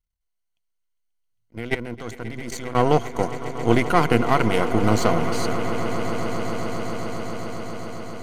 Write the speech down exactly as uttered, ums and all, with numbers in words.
neljännentoista divisioonan lohko oli kahden armeijakunnan saunassa.